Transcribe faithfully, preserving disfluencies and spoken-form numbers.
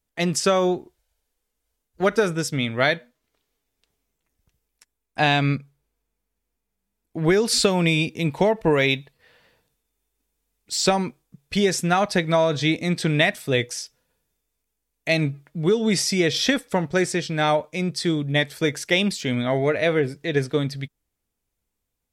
and so what does this mean, right? Um, will Sony incorporate some P S Now technology into Netflix? And will we see a shift from PlayStation Now into Netflix game streaming or whatever it is going to be?